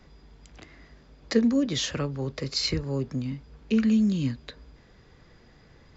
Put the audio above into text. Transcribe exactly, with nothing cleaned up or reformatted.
ты будешь работать сегодня или нет